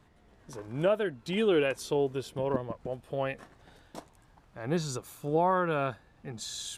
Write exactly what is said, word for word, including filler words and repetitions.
There's another dealer that sold this motorhome at one point, and this is a Florida inspired